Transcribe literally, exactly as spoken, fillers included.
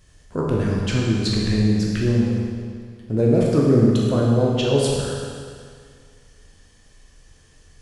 Torpenhow turned his companions appealingly, and they left the room to find lunch elsewhere.